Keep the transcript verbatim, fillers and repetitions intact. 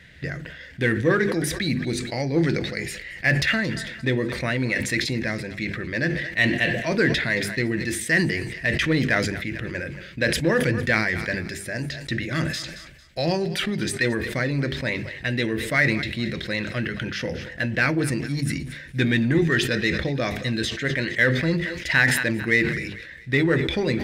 down. Their vertical speed was all over the place. At times, they were climbing at sixteen thousand feet per minute, and at other times, they were descending at twenty thousand feet per minute. That's more of a dive than a descent, to be honest. All through this, they were fighting the plane, and they were fighting to keep the plane under control, and that wasn't easy. The maneuvers that they pulled off in the stricken airplane taxed them greatly. They were pulling